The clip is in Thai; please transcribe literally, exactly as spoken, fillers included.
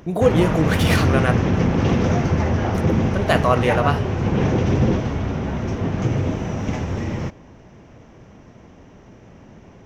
มึงพูดอย่างนี้กูมากี่ครั้งแล้วนะตั้งแต่ตอนเรียนแล้วปะ